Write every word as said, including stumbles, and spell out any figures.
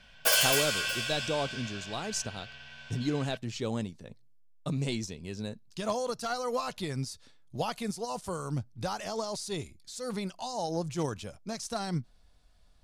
However, if that dog injures livestock, then you don't have to show anything. Amazing, isn't it? Get a hold of Tyler Watkins, Watkins Law Firm dot L L C, serving all of Georgia. Next time